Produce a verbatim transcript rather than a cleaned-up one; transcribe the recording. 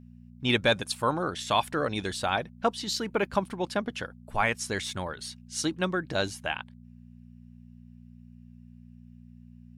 Need a bed that's firmer or softer on either side? Helps you sleep at a comfortable temperature, quiets their snores. Sleep Number does that.